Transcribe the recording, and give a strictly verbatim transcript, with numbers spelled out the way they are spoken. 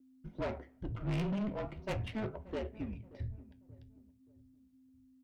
like the Grayling architecture of that period.